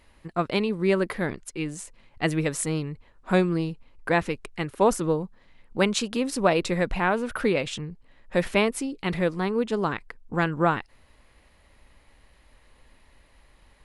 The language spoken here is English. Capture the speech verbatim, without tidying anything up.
of any real occurrence is, as we have seen, homely, graphic, and forcible, when she gives way to her powers of creation, her fancy and her language alike run riot.